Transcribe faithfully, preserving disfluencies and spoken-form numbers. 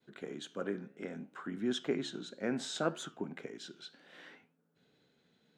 case, but in, in previous cases and subsequent cases,